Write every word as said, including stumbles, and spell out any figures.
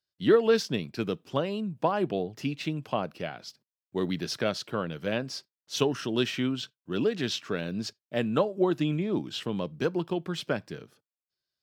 You're listening to the Plain Bible Teaching Podcast, where we discuss current events, social issues, religious trends, and noteworthy news from a biblical perspective.